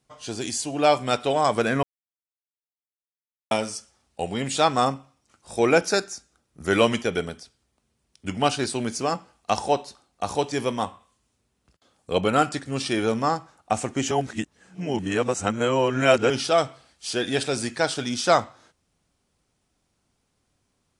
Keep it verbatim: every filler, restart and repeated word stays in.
שזה איסור לאו מהתורה, אבל אין לו... אז אומרים שמה, חולצת ולא מתייבמת. דוגמה של איסור מצווה, אחות, אחות יבמה. רבנן תקנו שיבמה, אף על פי שאום מוגיע בסנאו ליד האישה, שיש לה זיקה של אישה.